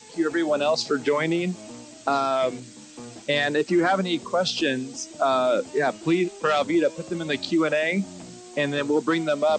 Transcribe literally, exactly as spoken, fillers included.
Thank you everyone else for joining. Um, and if you have any questions, uh, yeah, please, for Alvita, put them in the Q and A, and then we'll bring them up